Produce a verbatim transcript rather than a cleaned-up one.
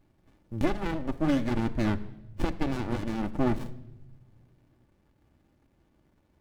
Get in before you get up here. Check in with me, of course.